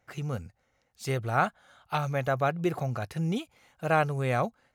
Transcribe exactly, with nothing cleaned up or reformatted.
खैमोन जेब्ला आहमेदाबाद बिरखं गाथोननि रानवेयाव